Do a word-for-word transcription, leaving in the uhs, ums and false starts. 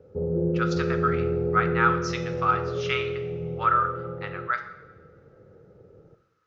Just a memory. Right now it signifies shade, water, and a ref-